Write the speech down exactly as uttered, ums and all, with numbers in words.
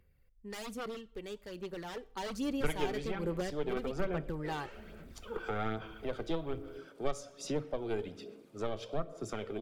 நைஜரில் பிணை கைதிகளால் அல்ஜீரிய சாரதி ஒருவர் விடுவிக்கப்பட்டுள்ளார். Я хотел бы вас всех поблагодарить за ваш вклад в социально-экономический